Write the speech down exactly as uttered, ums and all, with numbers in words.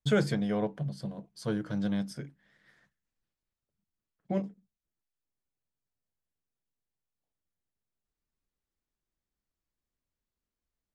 白いですよね、ヨーロッパのその、そういう感じのやつ。ほん、